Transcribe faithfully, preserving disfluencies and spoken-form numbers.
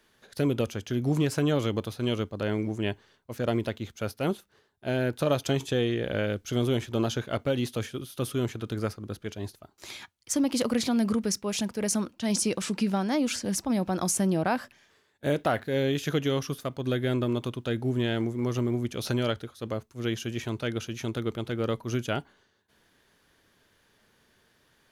chcemy dotrzeć, czyli głównie seniorzy, bo to seniorzy padają głównie ofiarami takich przestępstw, coraz częściej przywiązują się do naszych apeli, stosują się do tych zasad bezpieczeństwa. Są jakieś określone grupy społeczne, które są częściej oszukiwane? Już wspomniał pan o seniorach. Tak, jeśli chodzi o oszustwa pod legendą, no to tutaj głównie możemy mówić o seniorach, tych osobach powyżej sześćdziesiątego do sześćdziesiątego piątego roku życia.